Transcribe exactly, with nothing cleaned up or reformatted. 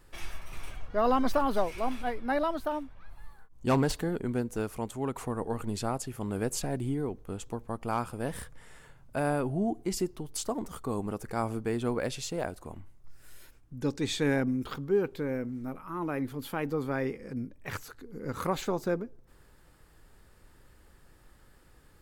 Ja, laat maar staan zo. Laat, nee, nee, laat maar staan. Jan Mesker, u bent uh, verantwoordelijk voor de organisatie van de wedstrijden hier op uh, Sportpark Lageweg. Uh, hoe is dit tot stand gekomen dat de K N V B zo bij S J C uitkwam? Dat is uh, gebeurd uh, naar aanleiding van het feit dat wij een echt uh, grasveld hebben.